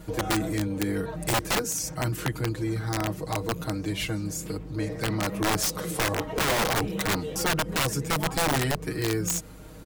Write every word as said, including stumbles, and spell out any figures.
to be in their eighties and frequently have other conditions that make them at risk for poor outcome. So the positivity rate is